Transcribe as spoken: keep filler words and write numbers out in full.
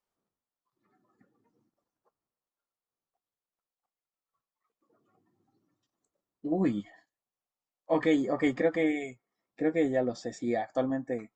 Uy, ok, ok, creo que, creo que ya lo sé, sí, actualmente